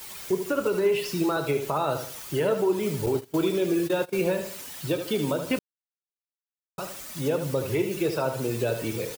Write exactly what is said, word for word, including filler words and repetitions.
उत्तर प्रदेश सीमा के पास यह बोली भोजपुरी में मिल जाती है, जबकि मध्य यह बघेली के साथ मिल जाती है।